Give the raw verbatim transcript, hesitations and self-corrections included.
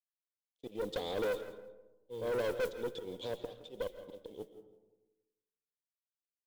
ที่เรียนจ๋าเลยแล้วเราก็จะนึกถึงภาพลักษณ์ที่แบบมันเป็นอุป